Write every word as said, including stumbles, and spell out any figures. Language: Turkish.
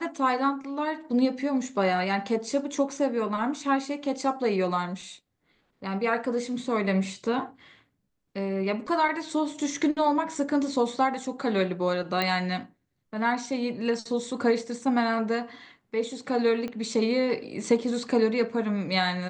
de Taylandlılar bunu yapıyormuş bayağı. Yani ketçapı çok seviyorlarmış. Her şeyi ketçapla yiyorlarmış. Yani bir arkadaşım söylemişti. Ee, ya bu kadar da sos düşkünü olmak sıkıntı. Soslar da çok kalorili bu arada. Yani ben her şeyle sosu karıştırsam herhalde beş yüz kalorilik bir şeyi sekiz yüz kalori yaparım yani.